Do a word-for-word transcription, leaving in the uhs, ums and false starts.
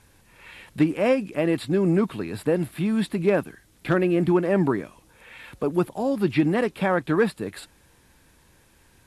The egg and its new nucleus then fuse together, turning into an embryo. But with all the genetic characteristics